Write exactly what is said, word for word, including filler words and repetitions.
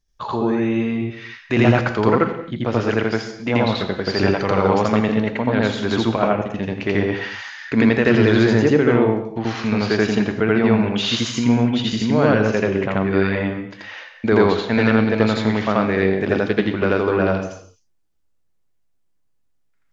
de, del actor y para hacer, pues, digamos que pues, el actor de voz también tiene que poner de su parte, tiene que, que meterle su esencia, pero uf, no sé, siento que perdió muchísimo, muchísimo al hacer el cambio de, de voz. Generalmente no soy muy fan de, de las películas dobladas.